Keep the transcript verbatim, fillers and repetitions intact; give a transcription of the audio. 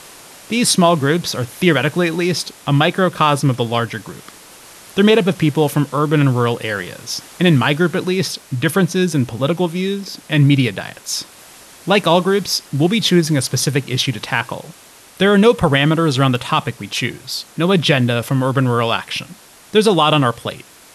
These small groups are, theoretically at least, a microcosm of the larger group. They're made up of people from urban and rural areas, and in my group at least, differences in political views and media diets. Like all groups, we'll be choosing a specific issue to tackle. There are no parameters around the topic we choose, no agenda from urban-rural action. There's a lot on our plate.